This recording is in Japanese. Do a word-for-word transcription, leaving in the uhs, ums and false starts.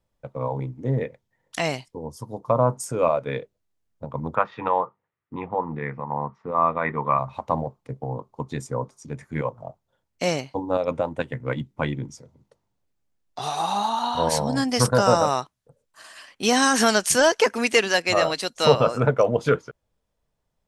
方が多いんで、ええ。そう、そこからツアーで、なんか昔の日本でそのツアーガイドが旗持ってこう、こっちですよって連れてくような、ええ。そんな団体客がいっぱいいるんですよ。ああ、そうなんですああ。か。いやー、そのツアー客見てるだけではい。もちょっそうなんです。と、なんか面白いですよ。